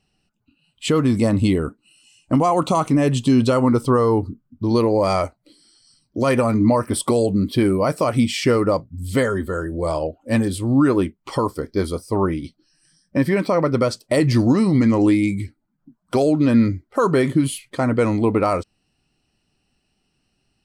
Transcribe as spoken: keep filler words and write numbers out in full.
Showed it again here. And while we're talking edge dudes, I want to throw the little uh, light on Marcus Golden, too. I thought he showed up very, very well and is really perfect as a three. And if you're going to talk about the best edge room in the league, Golden and Herbig, who's kind of been a little bit out of